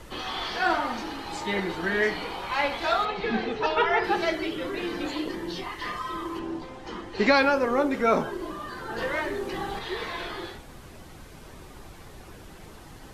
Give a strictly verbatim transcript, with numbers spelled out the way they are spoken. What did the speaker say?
This game is rigged. I told you it's hard because you can beat me. You got another run to go. Another run.